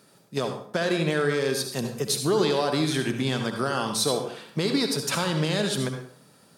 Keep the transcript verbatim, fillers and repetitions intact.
you know, bedding areas, and it's really a lot easier to be on the ground. So maybe it's a time management